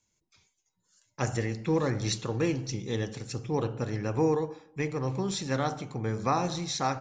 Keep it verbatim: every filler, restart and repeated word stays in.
Addirittura gli strumenti e le attrezzature per il lavoro vengono considerati come vasi sacri